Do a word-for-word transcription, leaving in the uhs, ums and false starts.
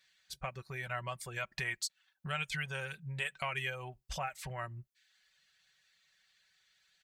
publicly in our monthly updates. Run it through the Knit Audio platform.